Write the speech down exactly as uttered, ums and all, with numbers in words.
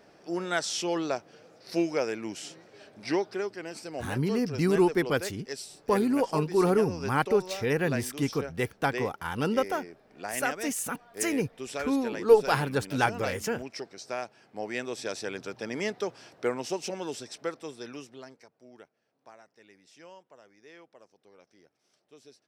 una sola fuga de luz. हामीले बिउ रोपेपछि पहिलो अंकुरहरू माटो छेडेर निस्किएको देख्ताको आनन्द त साँच्चै साँच्चै नै ठुलो उपहार जस्तो लाग्दो रहेछ।